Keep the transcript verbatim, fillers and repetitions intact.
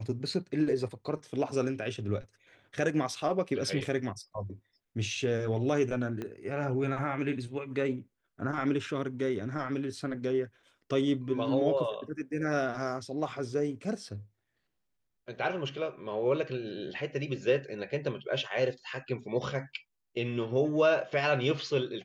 هتتبسط الا اذا فكرت في اللحظه اللي انت عايشها دلوقتي. خارج مع اصحابك دي يبقى اسمي حقيقة. خارج مع اصحابي، مش آه، والله ده انا يا لهوي انا هعمل ايه الاسبوع الجاي، انا هعمل ايه الشهر الجاي، انا هعمل ايه السنه الجايه، طيب ما هو المواقف اللي فاتت دي انا هصلحها ازاي. كارثه. انت عارف المشكله، ما هو بقول لك الحته دي بالذات، انك انت ما تبقاش عارف تتحكم في مخك ان هو فعلا يفصل